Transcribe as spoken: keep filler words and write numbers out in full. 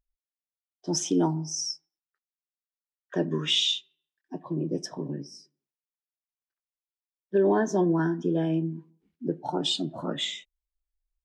ton silence, ta bouche a promis d'être heureuse. De loin en loin dit la haine, de proche en proche,